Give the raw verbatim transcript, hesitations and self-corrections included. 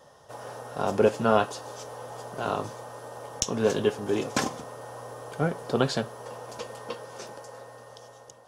Uh, but if not, um, I'll do that in a different video. Alright, till next time.